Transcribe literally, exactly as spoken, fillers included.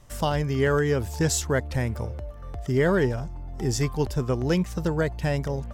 Find the area of this rectangle. The area is equal to the length of the rectangle